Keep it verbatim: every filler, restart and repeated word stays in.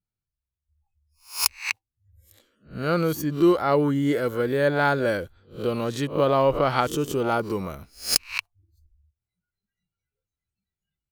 Nyɔnu si do awu ɣi evelia la le dɔnɔdzikpɔlawo ƒe hatsotso la dome.